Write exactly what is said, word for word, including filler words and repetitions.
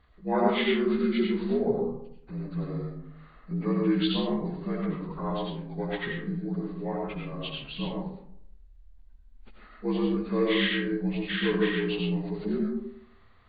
Why did she ever fix it before? And, uh, and Dundee's son would thank her for asking a question he would have liked to ask himself. Was it because she wasn't sure she was in love with you?